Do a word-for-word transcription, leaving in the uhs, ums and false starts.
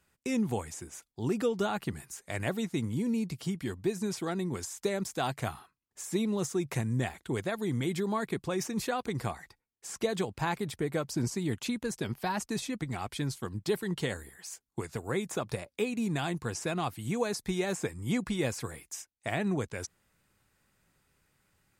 Invoices, legal documents, and everything you need to keep your business running with Stamps dot com. Seamlessly connect with every major marketplace and shopping cart. Schedule package pickups and see your cheapest and fastest shipping options from different carriers, with rates up to eighty-nine percent off U S P S and U P S rates. And with the